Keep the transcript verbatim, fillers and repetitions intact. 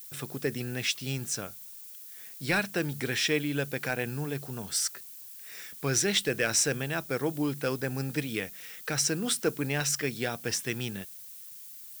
făcute din neștiință. Iartă-mi greșelile pe care nu le cunosc. Păzește de asemenea pe robul tău de mândrie, ca să nu stăpânească ea peste mine.